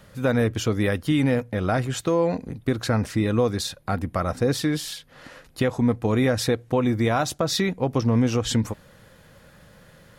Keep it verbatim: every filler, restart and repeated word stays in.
Ήταν επεισοδιακή, είναι ελάχιστο, υπήρξαν θυελλώδεις αντιπαραθέσεις και έχουμε πορεία σε πολυδιάσπαση, όπως νομίζω συμφωνώ.